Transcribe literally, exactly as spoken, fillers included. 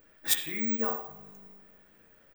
需要